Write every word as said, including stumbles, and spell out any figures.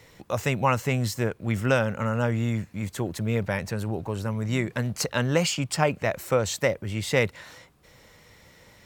I think one of the things that we've learned, and I know you, you've talked to me about in terms of what God's done with you, and t- unless you take that first step, as you said,